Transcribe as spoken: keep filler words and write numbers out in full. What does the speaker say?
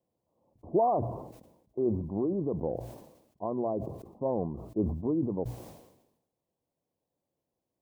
Plus, it's breathable. Unlike foam, it's breathable.